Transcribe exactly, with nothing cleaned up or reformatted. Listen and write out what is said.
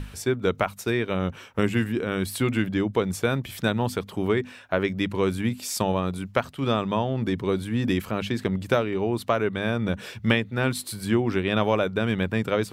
possible de partir un, un, jeu, un studio de jeux vidéo, pas une scène, puis finalement, on s'est retrouvé avec des produits qui se sont vendus partout dans le monde, des produits, des franchises comme Guitar Hero, Spider-Man. Maintenant, le studio, j'ai rien à voir là-dedans, mais maintenant, ils travaillent sur